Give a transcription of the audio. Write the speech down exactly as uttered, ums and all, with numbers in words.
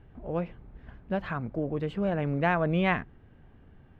โอ๊ยแล้วถามกูกูจะช่วยอะไรมึงได้วันเนี้ย